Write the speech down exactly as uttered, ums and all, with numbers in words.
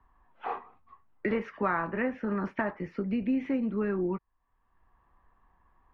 Le squadre sono state suddivise in due urne.